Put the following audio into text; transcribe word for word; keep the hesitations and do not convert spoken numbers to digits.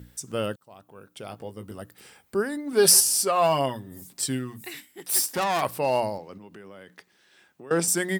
the Clockwork Chapel. They'll be like, bring this song to Starfall. And we'll be like, we're singing